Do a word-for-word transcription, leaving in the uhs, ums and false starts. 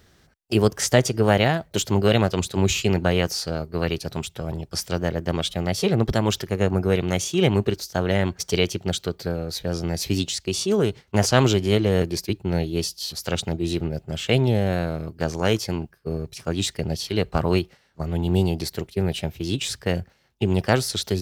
И вот, кстати говоря, то, что мы говорим о том, что мужчины боятся говорить о том, что они пострадали от домашнего насилия, ну, потому что, когда мы говорим насилие, мы представляем стереотипно что-то, связанное с физической силой. На самом же деле, действительно, есть страшно абьюзивные отношения, газлайтинг, психологическое насилие, порой оно не менее деструктивно, чем физическое. И мне кажется, что